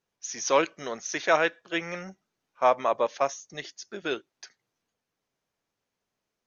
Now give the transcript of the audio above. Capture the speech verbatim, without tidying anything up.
Sie sollten uns Sicherheit bringen, haben aber fast nichts bewirkt.